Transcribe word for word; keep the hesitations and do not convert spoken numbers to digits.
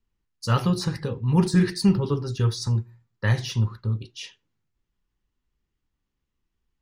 Залуу цагт мөр зэрэгцэн тулалдаж явсан дайчин нөхдөө гэж.